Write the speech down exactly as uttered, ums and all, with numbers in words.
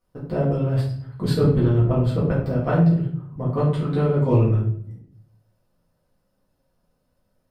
õpetajapõlvest, kus õpilane palus õpetaja pandil oma kontrolltööle kolme.